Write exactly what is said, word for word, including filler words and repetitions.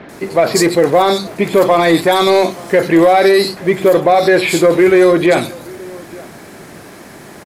Vasile Pârvan, Victor Panaiteanu, Căprioarei, Victor Babeș și Dobrilă Eugen.